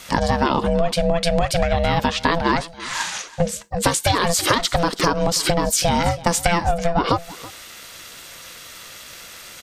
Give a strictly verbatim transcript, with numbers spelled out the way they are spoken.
Also da war auch ein Multi, Multi, Multimillionär, der war steinreich. Und was der alles falsch gemacht haben muss finanziell, dass der irgendwie überhaupt